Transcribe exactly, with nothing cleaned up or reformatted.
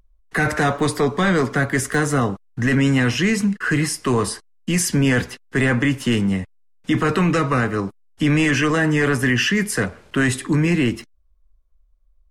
Как-то апостол Павел так и сказал: «Для меня жизнь – Христос, и смерть – приобретение». И потом добавил: «Имею желание разрешиться, то есть умереть,